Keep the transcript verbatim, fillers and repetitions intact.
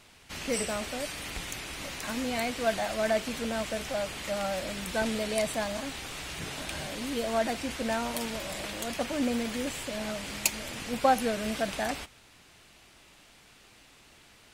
खेडगांवकर आम्ही आयज वडा वडाची पुनाव करपाक जमलेली आसा हांगा। ही वडाची पुनाव वटपौर्णिमे दीस उपास धरून करतात।